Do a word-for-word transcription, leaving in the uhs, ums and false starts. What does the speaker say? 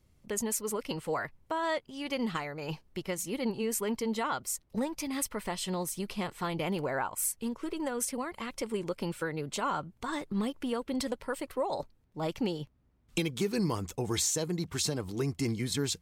business was looking for. But you didn't hire me because you didn't use LinkedIn Jobs. LinkedIn has professionals you can't find anywhere else, including those who aren't actively looking for a new job, but might be open to the perfect role, like me. In a given month, over seventy percent of LinkedIn users